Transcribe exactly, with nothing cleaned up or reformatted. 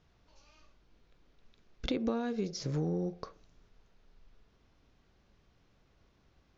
прибавить звук